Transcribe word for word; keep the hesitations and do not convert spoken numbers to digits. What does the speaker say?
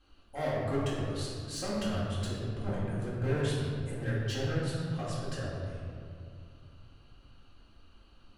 All good tourists, sometimes to the point of embarrassment in their generous hospitality.